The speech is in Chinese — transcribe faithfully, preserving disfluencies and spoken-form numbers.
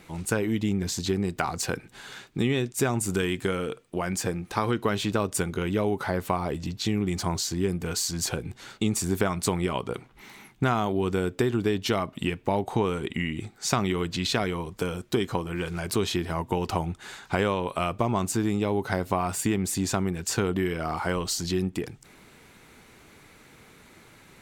在预定的时间内达成。因为这样子的一个完成，它会关系到整个药物开发以及进入临床实验的时程，因此是非常重要的。那我的 day to day job 也包括了与上游以及下游的对口的人来做协调沟通，还有呃帮忙制定药物开发 C M C 上面的策略啊，还有时间点。